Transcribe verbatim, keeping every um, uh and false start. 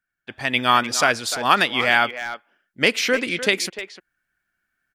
depending on the size of salon that you have, make sure that you take some